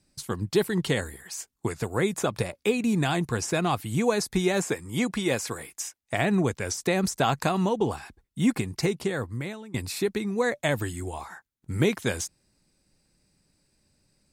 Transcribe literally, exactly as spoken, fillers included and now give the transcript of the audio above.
from different carriers with rates up to eighty-nine percent off U S P S and U P S rates. And with the Stamps dot com mobile app, you can take care of mailing and shipping wherever you are. Make this